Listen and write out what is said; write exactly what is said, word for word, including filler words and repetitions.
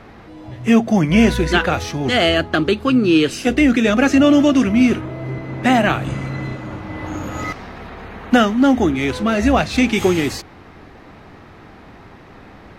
Eu conheço esse ah, cachorro. É, também conheço. Eu tenho que lembrar, senão eu não vou dormir. Pera aí. Não, não conheço, mas eu achei que conheci.